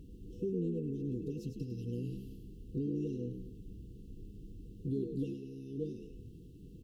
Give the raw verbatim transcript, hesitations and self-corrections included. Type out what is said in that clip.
พรุ่งนี้วันวันหนึ่งเป็นสัปดาห์เลยรู้ยังหยุดยาวด้วย